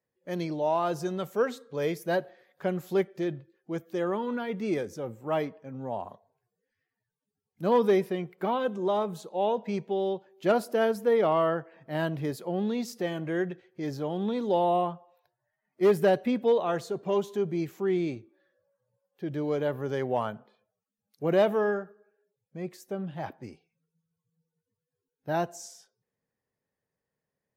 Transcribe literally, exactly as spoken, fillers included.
any laws in the first place that conflicted with their own ideas of right and wrong. No, they think God loves all people just as they are, and His only standard, His only law, is that people are supposed to be free to do whatever they want, whatever makes them happy. That's